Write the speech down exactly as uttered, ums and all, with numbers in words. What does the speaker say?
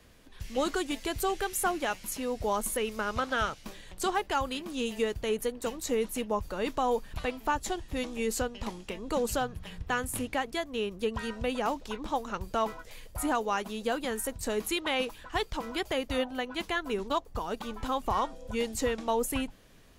每個月嘅租金收入超過四萬蚊啊！早喺舊年二月，地政總署接獲舉報，並發出勸喻信同警告信，但事隔一年仍然未有檢控行動。之後懷疑有人食髓知味，喺同一地段另一間寮屋改建劏房，完全無視